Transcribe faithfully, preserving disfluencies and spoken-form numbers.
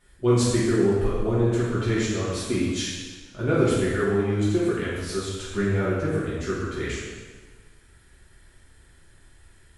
One speaker will put one interpretation on speech. Another speaker will use different emphasis to bring out a different interpretation.